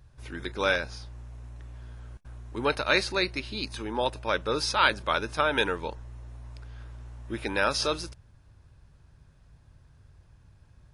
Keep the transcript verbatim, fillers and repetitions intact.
through the glass. We want to isolate the heat, so we multiply both sides by the time interval. We can now substitute